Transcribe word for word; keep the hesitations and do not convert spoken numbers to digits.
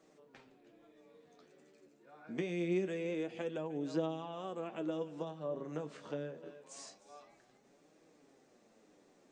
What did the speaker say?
بريح الأوزار على الظهر نفخت